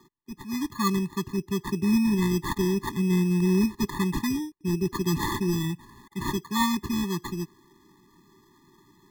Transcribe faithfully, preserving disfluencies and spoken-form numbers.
It's very common for people to be in the United States and then leave the country, maybe to the, to the, the sick relative or to the